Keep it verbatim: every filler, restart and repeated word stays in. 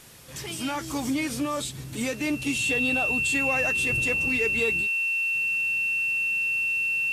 Znaków nie znasz, jedynki się nie nauczyła, jak się wciepuje biegi.